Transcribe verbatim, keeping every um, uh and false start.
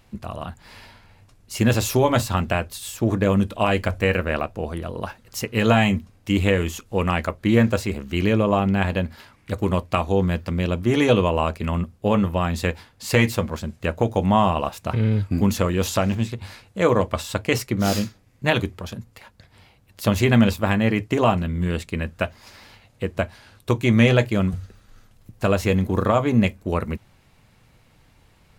hinta-alaan. Sinänsä Suomessahan tämä suhde on nyt aika terveellä pohjalla. Et se eläintiheys on aika pientä siihen viljelyalaan nähden, ja kun ottaa huomioon, että meillä viljelyalaakin on, on vain se seitsemän prosenttia koko maa-alasta, mm. kun se on jossain esimerkiksi Euroopassa keskimäärin neljäkymmentä prosenttia. Et se on siinä mielessä vähän eri tilanne myöskin, että, että toki meilläkin on tällaisia niin kuin ravinnekuormit.